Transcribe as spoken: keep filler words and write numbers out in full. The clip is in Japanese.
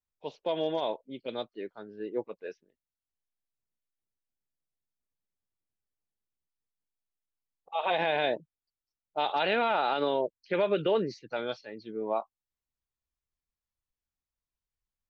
コスパもまあいいかなっていう感じで良かったですね。あ、はいはいはい。あ、あれは、あの、ケバブ丼にして食べましたね、自分は。